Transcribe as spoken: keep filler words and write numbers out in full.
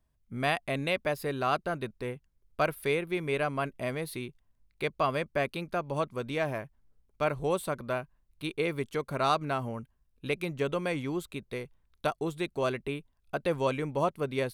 ਮੈਂ ਐਨੇ ਪੈਸੇ ਲਾ ਤਾਂ ਦਿੱਤੇ ਪਰ ਫਿਰ ਵੀ ਮੇਰਾ ਮਨ ਐਵੇਂ ਸੀ ਕਿ ਭਾਵੇਂ ਪੈਕਿੰਗ ਤਾਂ ਬਹੁਤ ਵਧੀਆ ਹੈ ਪਰ ਹੋ ਸਕਦਾ ਕਿ ਇਹ ਵਿੱਚੋਂ ਖਰਾਬ ਨਾ ਹੋਣ ਲੇਕਿਨ ਜਦੋਂ ਮੈਂ ਯੂਜ਼ ਕੀਤੇ ਤਾਂ ਉਸ ਦੀ ਕੁਆਲਿਟੀ ਅਤੇ ਵੋਲੀਅਮ ਬਹੁਤ ਵਧੀਆ ਸੀ।